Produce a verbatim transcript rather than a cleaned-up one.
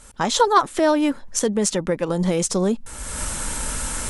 "I shall not fail you," said Mister Briggerland hastily.